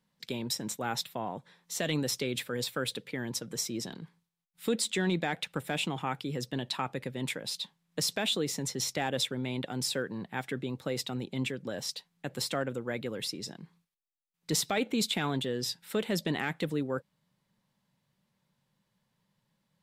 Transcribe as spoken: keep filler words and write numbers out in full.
game since last fall, setting the stage for his first appearance of the season. Foot's journey back to professional hockey has been a topic of interest, especially since his status remained uncertain after being placed on the injured list at the start of the regular season. Despite these challenges, Foot has been actively working